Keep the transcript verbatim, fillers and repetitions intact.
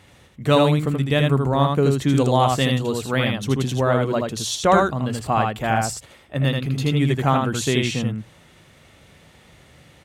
going from the Denver Broncos to the Los Angeles Rams, which is where I would like to start on this podcast and then continue the conversation